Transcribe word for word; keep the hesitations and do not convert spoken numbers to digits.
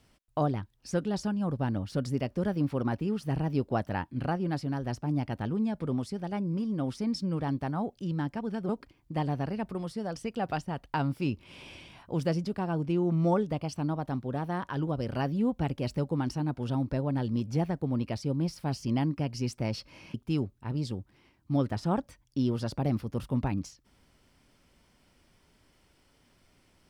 Hola, soc la Sònia Urbano, sotsdirectora d'informatius de Ràdio quatre, Ràdio Nacional d'Espanya a Catalunya, promoció de l'any mil nou-cents noranta-nou, i m'acabo de doc de la darrera promoció del segle passat. En fi, us desitjo que gaudiu molt d'aquesta nova temporada a l'U A B Ràdio perquè esteu començant a posar un peu en el mitjà de comunicació més fascinant que existeix. Fictiu, aviso, molta sort i us esperem, futurs companys.